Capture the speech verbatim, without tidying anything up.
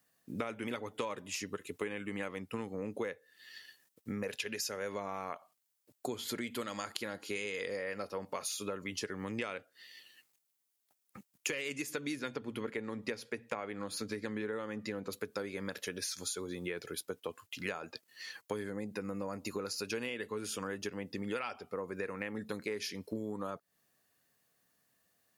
dal duemilaquattordici, perché poi nel duemilaventuno comunque Mercedes aveva costruito una macchina che è andata a un passo dal vincere il mondiale. Cioè è destabilizzante appunto perché non ti aspettavi, nonostante il cambio di regolamenti, non ti aspettavi che Mercedes fosse così indietro rispetto a tutti gli altri. Poi ovviamente andando avanti con la stagione le cose sono leggermente migliorate, però vedere un Hamilton che esce in Q uno